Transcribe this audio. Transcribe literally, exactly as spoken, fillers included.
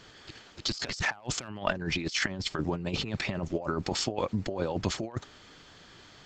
Discuss how thermal energy is transferred when making a pan of water before boil before